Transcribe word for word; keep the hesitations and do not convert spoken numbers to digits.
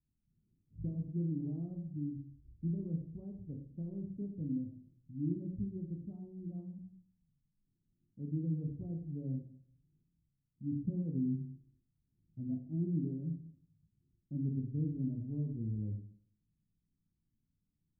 self-giving love? Do, do they reflect the fellowship and the unity of the triune God? Or do they reflect the utility and the anger and the division of worldly religion?